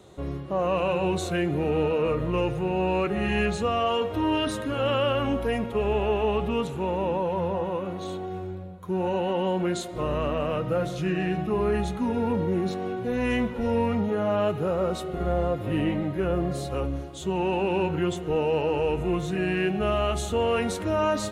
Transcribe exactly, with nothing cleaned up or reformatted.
Ao Senhor louvores altos cantem todos vós, como espadas de dois gumes empunhadas pra vingança, sobre os povos e nações castigo